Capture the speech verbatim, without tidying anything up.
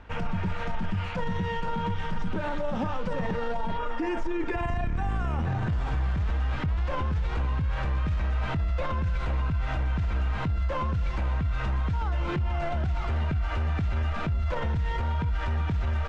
Spend the whole day right here together.